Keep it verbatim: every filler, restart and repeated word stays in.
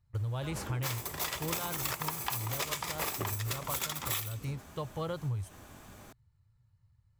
कार्नवालीस हाणें कोलार विकून फुडल्या वर्सा सुरंगा पाटण कबलातींत तो परत मैसूर